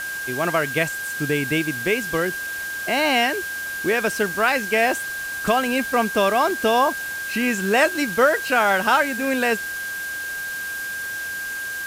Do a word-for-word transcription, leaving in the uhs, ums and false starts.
one of our guests today, David Basebird, and we have a surprise guest calling in from Toronto. She's Leslie Burchard. How are you doing, Leslie?